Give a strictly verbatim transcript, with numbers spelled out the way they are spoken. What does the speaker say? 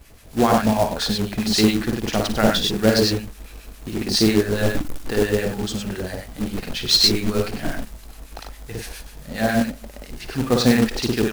white marks, and you can see because of the transparency of the resin, you can see that the, the labels under there, and you can actually see working out. If, um, if you come across any particular